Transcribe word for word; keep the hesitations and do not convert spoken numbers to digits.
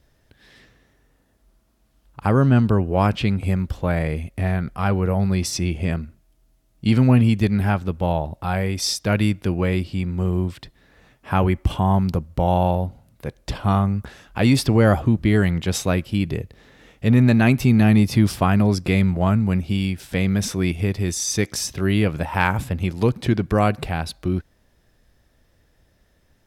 I remember watching him play, and I would only see him. Even when he didn't have the ball, I studied the way he moved, how he palmed the ball, the tongue. I used to wear a hoop earring just like he did. And in the nineteen ninety-two Finals Game one, when he famously hit his six three of the half and he looked to the broadcast booth,